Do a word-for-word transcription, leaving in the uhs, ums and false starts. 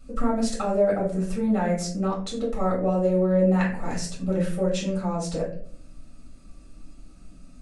He promised other of the three knights not to depart while they were in that quest, but if fortune caused it.